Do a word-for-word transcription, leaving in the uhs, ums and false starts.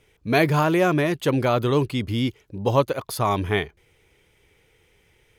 میگھالیہ میں چمگادڑوں کی بھی بہت اقسام ہیں۔